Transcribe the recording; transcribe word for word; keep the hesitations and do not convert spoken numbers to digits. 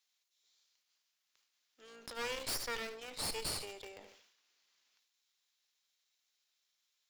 на твоей стороне все серии